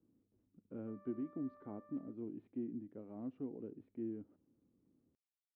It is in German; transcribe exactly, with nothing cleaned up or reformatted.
Äh, Bewegungskarten, also ich gehe in die Garage oder ich gehe